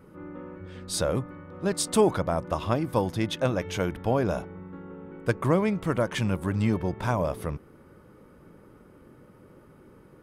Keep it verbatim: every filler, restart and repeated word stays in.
So, let's talk about the high-voltage electrode boiler. The growing production of renewable power from